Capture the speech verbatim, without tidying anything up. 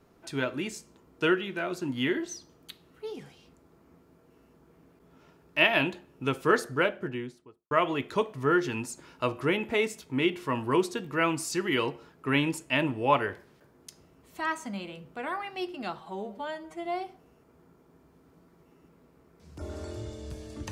to at least thirty thousand years? Really? And the first bread produced was probably cooked versions of grain paste made from roasted ground cereal, grains, and water. Fascinating, but aren't we making a whole bun today?